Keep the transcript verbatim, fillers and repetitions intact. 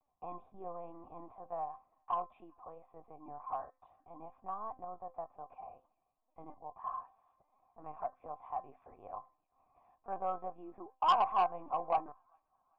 and healing into the ouchy places in your heart. And if not, know that that's okay, and it will pass. And my heart feels heavy for you. For those of you who are having a wonderful